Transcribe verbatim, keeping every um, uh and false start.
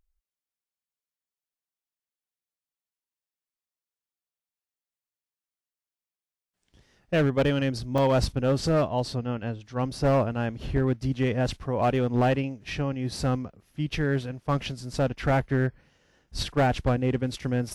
Hey everybody, my name is Mo Espinosa, also known as Drumcell, and I'm here with D J S Pro Audio and Lighting, showing you some features and functions inside of Traktor, scratched by Native Instruments.